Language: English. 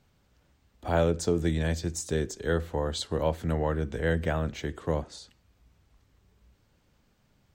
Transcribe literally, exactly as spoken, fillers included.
Pilots of the United States Air Force were often awarded the Air Gallantry Cross.